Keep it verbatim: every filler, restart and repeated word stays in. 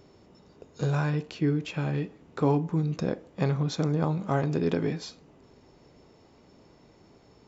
Lai Kew Chai, Goh Boon Teck and Hossan Leong are in the database.